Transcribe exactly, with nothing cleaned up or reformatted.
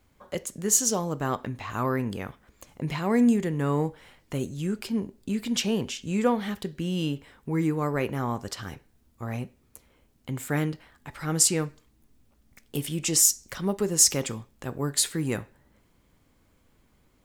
It's, this is all about empowering you, empowering you to know that you can, you can change. You don't have to be where you are right now all the time. All right. And friend, I promise you, if you just come up with a schedule that works for you,